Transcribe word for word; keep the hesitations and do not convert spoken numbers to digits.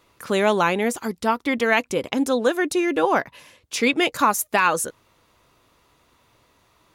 Clear aligners are doctor-directed and delivered to your door. Treatment costs thousands.